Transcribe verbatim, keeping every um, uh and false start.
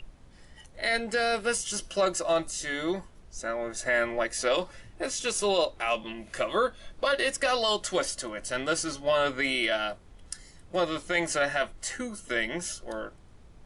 And uh, this just plugs onto Soundwave's hand like so. It's just a little album cover, but it's got a little twist to it, and this is one of the uh, one of the things that have two things, or